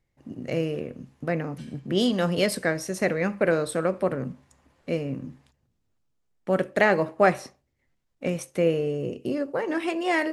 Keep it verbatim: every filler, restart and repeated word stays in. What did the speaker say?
eh, bueno, vinos y eso que a veces servimos, pero solo por, eh, por tragos, pues. Este, y bueno, genial.